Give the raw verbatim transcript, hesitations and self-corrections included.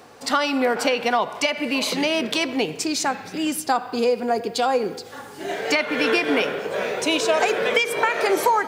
Time you're taking up. Deputy Sinead Gibney. Taoiseach, please stop behaving like a child. Deputy Gibney. Taoiseach. This back and forth.